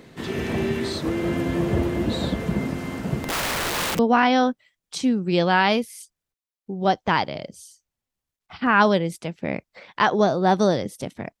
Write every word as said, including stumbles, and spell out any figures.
A while to realize what that is, how it is different, at what level it is different.